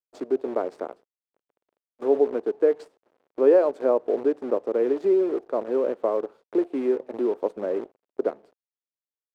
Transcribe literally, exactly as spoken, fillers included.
button bij staat. Bijvoorbeeld met de tekst, wil jij ons helpen om dit en dat te realiseren? Dat kan heel eenvoudig. Klik hier en doe alvast mee. Bedankt.